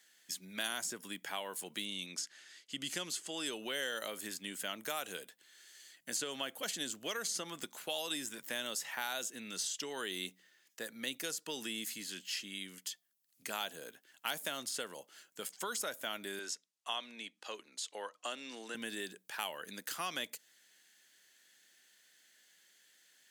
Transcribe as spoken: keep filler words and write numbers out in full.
these massively powerful beings, he becomes fully aware of his newfound godhood. And so my question is, what are some of the qualities that Thanos has in the story that make us believe he's achieved godhood? I found several. The first I found is omnipotence, or unlimited power. In the comic,